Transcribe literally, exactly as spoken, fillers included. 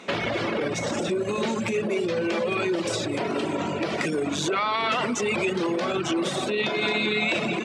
You give me your loyalty, 'cause I'm taking the world, you'll see.